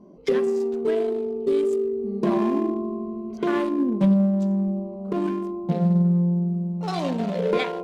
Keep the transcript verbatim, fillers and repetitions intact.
just where his long time wait could be. Oh, yeah.